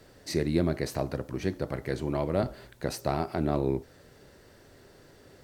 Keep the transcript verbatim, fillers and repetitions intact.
Seria amb aquest altre projecte, perquè és una obra que està en el